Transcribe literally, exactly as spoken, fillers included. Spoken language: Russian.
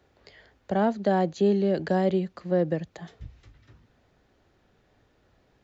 правда о деле гарри квеберта